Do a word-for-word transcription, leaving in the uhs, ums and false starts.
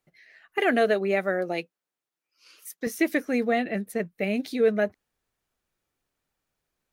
I don't know that we ever, like, specifically went and said thank you and let